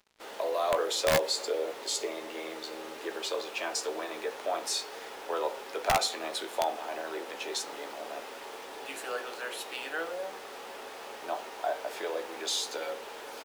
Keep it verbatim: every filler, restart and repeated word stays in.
allowed ourselves to, to stay in games and give ourselves a chance to win and get points, where the, the past two nights we've fallen behind early, we've been chasing the game all night. Do you feel like it was their speed earlier? No, I, I feel like we just uh,